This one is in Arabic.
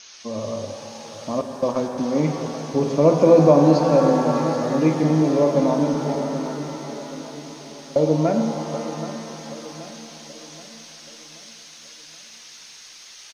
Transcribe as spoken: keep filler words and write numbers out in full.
معرفش صراحة اسمه ايه، واتفرجت برضه على النسخة الأمريكي منه اللي هو كان عامل ايرون مان.